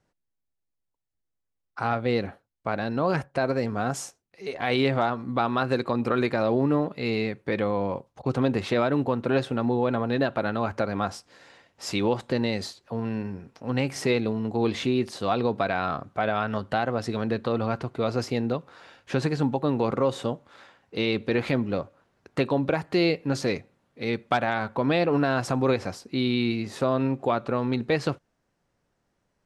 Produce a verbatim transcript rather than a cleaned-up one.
A ver, para no gastar de más, eh, ahí es, va, va más del control de cada uno, eh, pero justamente llevar un control es una muy buena manera para no gastar de más. Si vos tenés un, un Excel, un Google Sheets o algo para, para anotar básicamente todos los gastos que vas haciendo, yo sé que es un poco engorroso, eh, pero ejemplo, te compraste, no sé, eh, para comer unas hamburguesas y son cuatro mil pesos